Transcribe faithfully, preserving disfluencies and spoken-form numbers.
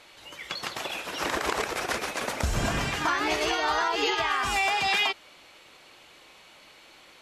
Familiología.